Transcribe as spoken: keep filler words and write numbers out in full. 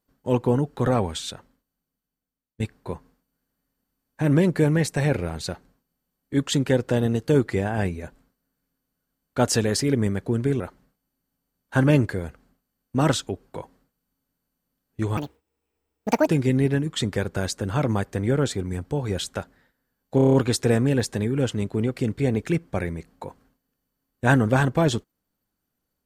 Olkoon ukko rauhassa. Mikko. Hän menköön meistä herraansa. Yksinkertainen ja töykeä äijä. Katselee silmiimme kuin villa. Hän menköön. Mars, ukko. Juhani. Mutta kuitenkin niiden yksinkertaisten harmaitten jörösilmien pohjasta kurkistelee mielestäni ylös niin kuin jokin pieni klipparimikko. Ja hän on vähän paisut.